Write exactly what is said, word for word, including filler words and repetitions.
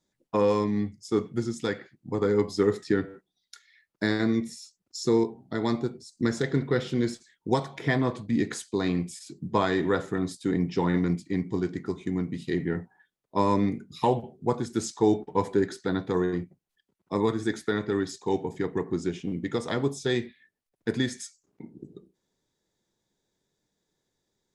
Um, so this is like what I observed here. And so I wanted, my second question is, what cannot be explained by reference to enjoyment in political human behavior? Um, how, what is the scope of the explanatory, uh, what is the explanatory scope of your proposition? Because I would say, at least